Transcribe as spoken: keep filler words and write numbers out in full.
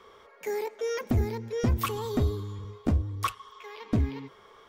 Good up in my, good up in my tea.